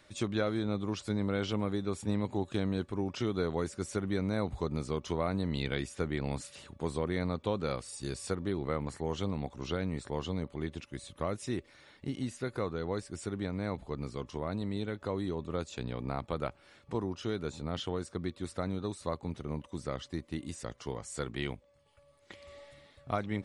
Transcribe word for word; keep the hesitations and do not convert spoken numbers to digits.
Objavio je na društvenim mrežama video snimak u kojem je poručio da je Vojska Srbije neophodna za očuvanje mira i stabilnosti. Upozorio je na to da je Srbija u veoma složenom okruženju i složenoj političkoj situaciji i istakao da je Vojska Srbije neophodna za očuvanje mira kao i odvraćanje od napada. Poručio je da će naša vojska biti u stanju da u svakom trenutku zaštiti i sačuva Srbiju. Aljbin